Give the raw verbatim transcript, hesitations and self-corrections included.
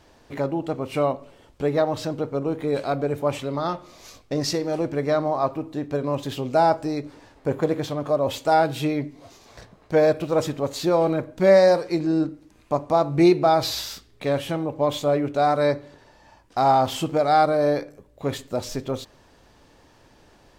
caduta, perciò preghiamo sempre per lui che abbia rifuah shlema, e insieme a lui preghiamo a tutti, per i nostri soldati, per quelli che sono ancora ostaggi, per tutta la situazione, per il papà Bibas, che Hashem lo possa aiutare a superare questa situazione.